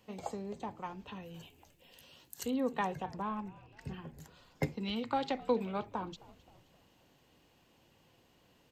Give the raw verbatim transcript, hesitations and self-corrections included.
ซื้อจากร้านไทยที่อยู่ไกลจากบ้านนะคะทีนี้ก็จะปรุงรสตาม